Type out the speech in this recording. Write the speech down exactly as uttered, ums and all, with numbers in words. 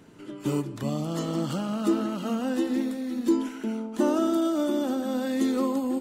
Bahay ay, oh,